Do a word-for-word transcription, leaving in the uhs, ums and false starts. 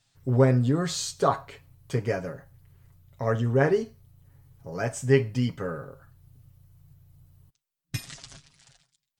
when you're stuck together. Are you ready? Let's dig deeper.